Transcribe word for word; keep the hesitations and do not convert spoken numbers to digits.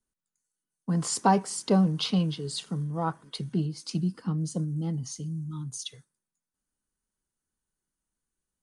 When Spike Stone changes from rock to beast, he becomes a menacing monster.